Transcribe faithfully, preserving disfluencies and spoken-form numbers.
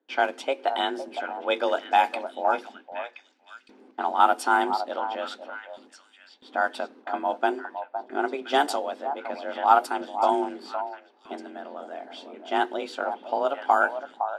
Try to take the ends and sort of wiggle it back and forth. And a lot of times it'll just start to come open. You want to be gentle with it because there's a lot of times bones in the middle of there. So you gently sort of pull it apart.